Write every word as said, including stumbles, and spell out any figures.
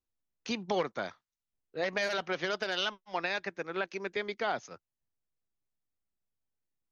¿Qué importa? Eh, Me la prefiero tener la moneda que tenerla aquí metida en mi casa.